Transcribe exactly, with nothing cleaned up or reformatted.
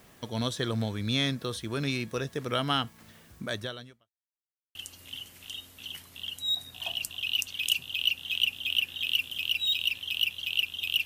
conoce los movimientos y bueno, y por este programa ya el año pasado.